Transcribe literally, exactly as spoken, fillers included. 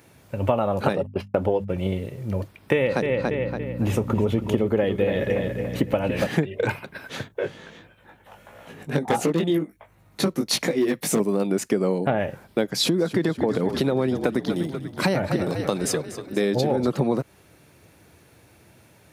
なんかバナナの形したボートに乗って、はいで時速ごじゅっキロぐらいで引っ張られたっていうなんかそれにちょっと近いエピソードなんですけど、はい、なんか修学旅行で沖縄に行った時にカヤックに乗ったんですよ。で自分の友達